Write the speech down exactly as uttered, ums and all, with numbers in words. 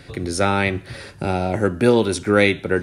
and design. Uh, her build is great, but her